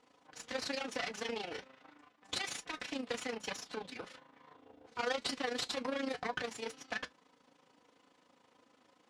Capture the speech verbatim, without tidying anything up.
stresujące egzaminy. Czysta kwintesencja studiów. Ale czy ten szczególny okres jest tak